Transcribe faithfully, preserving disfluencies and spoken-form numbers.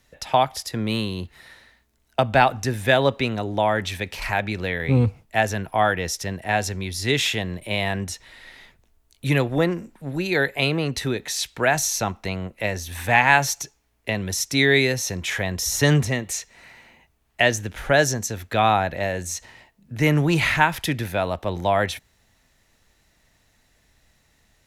talked to me about developing a large vocabulary mm. as an artist and as a musician. And, you know, when we are aiming to express something as vast and mysterious and transcendent as the presence of God, as then we have to develop a large